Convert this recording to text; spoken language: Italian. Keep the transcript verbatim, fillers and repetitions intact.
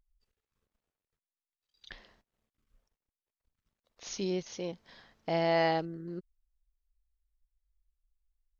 Sì, sì. Ehm,